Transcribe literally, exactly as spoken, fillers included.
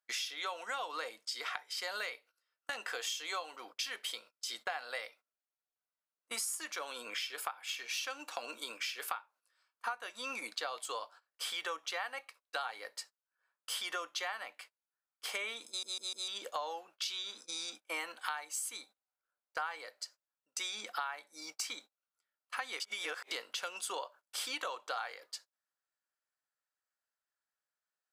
食用肉类及海鲜类，但可食用乳制品及蛋类。第四种饮食法是生酮饮食法，它的英语叫做 ketogenic diet。ketogenic K E E O G E N I C diet D I E T， 它也也简称作 keto diet。